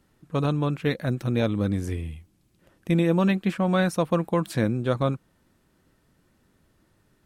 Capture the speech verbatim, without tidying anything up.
প্রধানমন্ত্রী Anthony Albanese. তিনি এমন একটি সময়ে সফর করছেন যখন